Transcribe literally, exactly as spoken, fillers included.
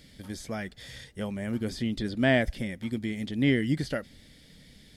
If it's like, yo, man, we're going to send you to this math camp. You can be an engineer. You can start